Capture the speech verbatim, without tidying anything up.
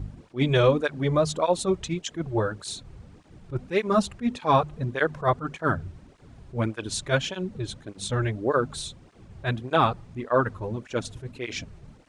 We know that we must also teach good works, but they must be taught in their proper turn, when the discussion is concerning works and not the article of justification.